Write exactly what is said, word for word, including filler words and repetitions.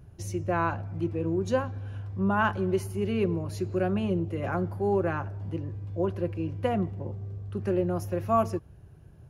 Università di Perugia, ma investiremo sicuramente ancora, del, oltre che il tempo, tutte le nostre forze